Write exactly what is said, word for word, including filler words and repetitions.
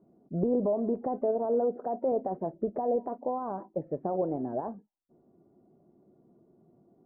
Bilbon bi katedral dauzkate eta Zazpikaletako ez ezagunena da.